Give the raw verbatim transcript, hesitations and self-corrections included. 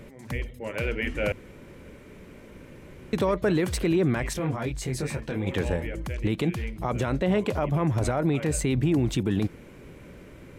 तौर पर लिफ्ट के लिए मैक्सिमम हाइट छह सौ सत्तर मीटर है, लेकिन आप जानते हैं कि अब हम हजार मीटर से भी ऊंची बिल्डिंग